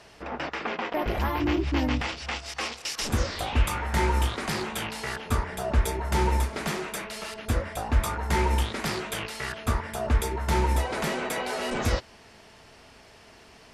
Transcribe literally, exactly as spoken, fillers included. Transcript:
Rapid eye movement.